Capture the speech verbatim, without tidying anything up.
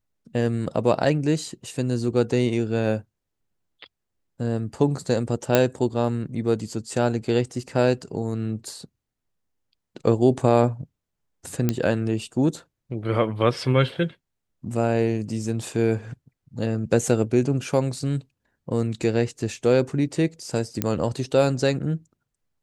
Ähm, aber eigentlich, ich finde sogar der ihre ähm, Punkte im Parteiprogramm über die soziale Gerechtigkeit und Europa finde ich eigentlich gut, Wa- Was zum Beispiel? weil die sind für ähm, bessere Bildungschancen und gerechte Steuerpolitik. Das heißt, die wollen auch die Steuern senken.